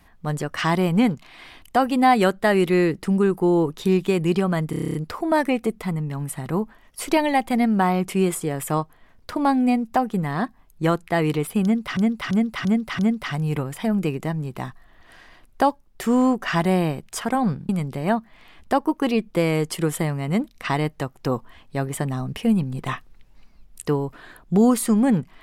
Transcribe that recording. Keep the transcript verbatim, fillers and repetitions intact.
먼저 가래는 떡이나 엿 따위를 둥글고 길게 느려 만든 토막을 뜻하는 명사로 수량을 나타내는 말 뒤에 쓰여서 토막낸 떡이나 엿 따위를 세는 다는 다는 다는 다는 단위로 사용되기도 합니다. 떡 두 가래처럼 있는데요. 떡국 끓일 때 주로 사용하는 가래떡도 여기서 나온 표현입니다. 또 모숨은